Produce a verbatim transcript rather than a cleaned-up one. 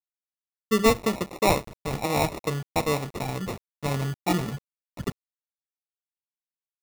He worked as a clerk for an Alaskan federal judge, Raymond Fleming.